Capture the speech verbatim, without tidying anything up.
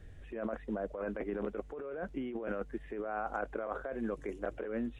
máxima de cuarenta kilómetros por hora, y bueno, se va a trabajar en lo que es la prevención